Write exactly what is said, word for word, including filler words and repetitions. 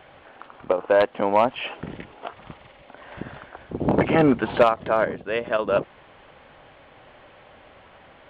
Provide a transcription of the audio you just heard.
about that too much. Again with the stock tires, they held up